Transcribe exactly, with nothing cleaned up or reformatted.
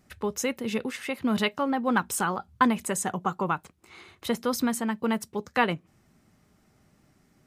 Pocit, že už všechno řekl nebo napsal a nechce se opakovat. Přesto jsme se nakonec potkali.